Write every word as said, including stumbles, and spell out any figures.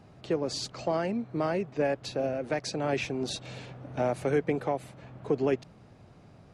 Ridiculous claim made that uh, vaccinations uh, for whooping cough could lead to